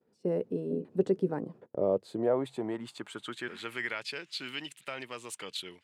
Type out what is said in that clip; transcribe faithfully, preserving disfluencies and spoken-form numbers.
i wyczekiwania. A czy miałyście, mieliście przeczucie, że wygracie, czy wynik totalnie was zaskoczył?